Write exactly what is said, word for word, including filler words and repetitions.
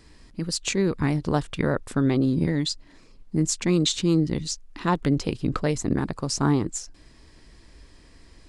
It was true I had left Europe for many years, and strange changes had been taking place in medical science.